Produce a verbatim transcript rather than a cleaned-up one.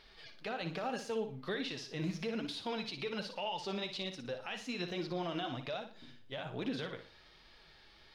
God, and God is so gracious, and he's given him so many, given us all so many chances that I see the things going on now. I'm like, God, yeah, we deserve it.